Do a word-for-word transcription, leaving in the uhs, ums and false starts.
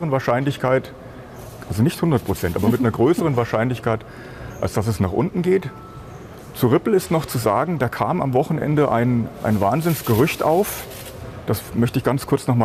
Wahrscheinlichkeit, also nicht hundert Prozent, aber mit einer größeren Wahrscheinlichkeit, als dass es nach unten geht. Zu Ripple ist noch zu sagen, da kam am Wochenende ein, ein Wahnsinnsgerücht auf. Das möchte ich ganz kurz noch mal